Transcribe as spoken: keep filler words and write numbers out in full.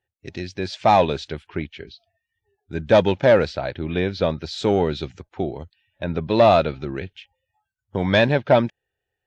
It is this foulest of creatures, the double parasite who lives on the sores of the poor and the blood of the rich, whom men have come